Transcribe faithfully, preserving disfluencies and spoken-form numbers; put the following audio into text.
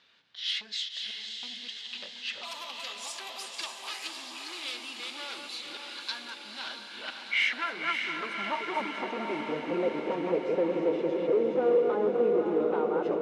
Just catch up. Oh, stop, stop. That is really gross. And that, no. Schmoes is not comforting people who make sandwiches so delicious. Although I agree with you about that.